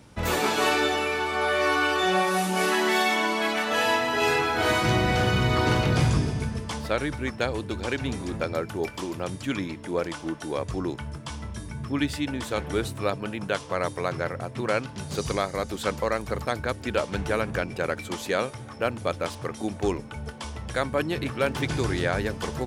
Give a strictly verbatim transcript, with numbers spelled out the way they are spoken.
Sari berita untuk hari Minggu tanggal dua puluh enam Juli dua ribu dua puluh. Polisi New South Wales telah menindak para pelanggar aturan setelah ratusan orang tertangkap tidak menjalankan jarak sosial dan batas berkumpul. Kampanye iklan Victoria yang berfokus